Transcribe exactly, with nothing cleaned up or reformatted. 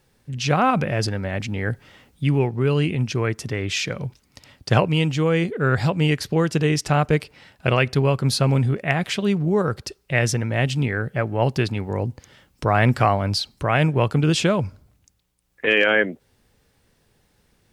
job as an Imagineer, you will really enjoy today's show. To help me enjoy or help me explore today's topic, I'd like to welcome someone who actually worked as an Imagineer at Walt Disney World, Brian Collins. Brian, welcome to the show. Hey, I'm